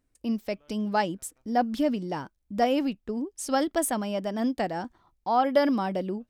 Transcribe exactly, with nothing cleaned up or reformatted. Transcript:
ಡಿಸ್ಇನ್ಫೆಕ್ಟಿಂಗ್ wipes ಲಭ್ಯವಿಲ್ಲ, ದಯವಿಟ್ಟು ಸ್ವಲ್ಪ ಸಮಯದ ನಂತರ ಆರ್ಡರ್ ಮಾಡಲು